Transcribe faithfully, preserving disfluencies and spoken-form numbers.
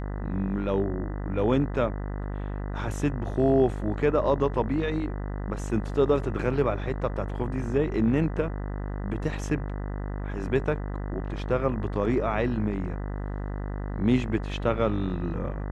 م، لو لو انت حسيت بخوف وكده، اه ده طبيعي. بس انت تقدر تتغلب على الحته بتاعت الخوف دي ازاي؟ ان انت بتحسب حسبتك وبتشتغل بطريقه علميه، مش بتشتغل